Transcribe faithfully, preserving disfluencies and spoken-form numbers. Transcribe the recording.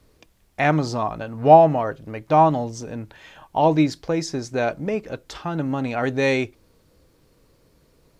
Amazon and Walmart and McDonald's and all these places that make a ton of money, are they